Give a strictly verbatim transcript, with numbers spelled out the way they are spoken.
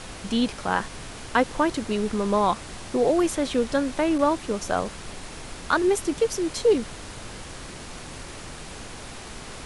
Indeed, Claire, I quite agree with Mamma, who always says you have done very well for yourself. And Mister Gibson too.